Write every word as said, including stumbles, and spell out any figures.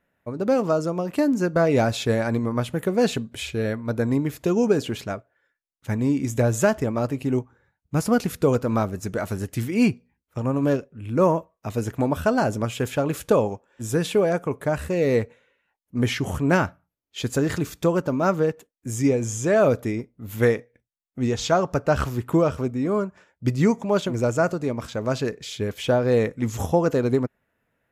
הוא מדבר, ואז הוא אומר, כן, זה בעיה שאני ממש מקווה ש- שמדענים יפתרו באיזשהו שלב. ואני הזדעזעתי, אמרתי כאילו, מה זאת אומרת לפתור את המוות? זה, אבל זה טבעי. ארנון אומר, לא, אבל זה כמו מחלה, זה משהו שאפשר לפתור. זה שהוא היה כל כך אה, משוכנע שצריך לפתור את המוות, זעזע אותי, וישר פתח ויכוח ודיון, בדיוק כמו שמזעזעת אותי המחשבה ש- שאפשר אה, לבחור את הילדים.